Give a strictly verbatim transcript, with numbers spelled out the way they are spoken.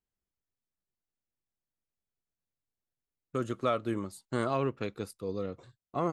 Çocuklar duymaz. He, Avrupa yakası da olarak. Ama